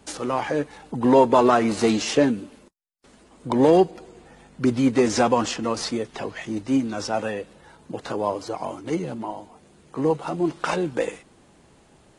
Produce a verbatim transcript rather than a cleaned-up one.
اصطلاح گلوبالایزیشن، گلوب به دید زبانشناسی توحیدی نظر متواضعانه ما، گلوب همون قلبه.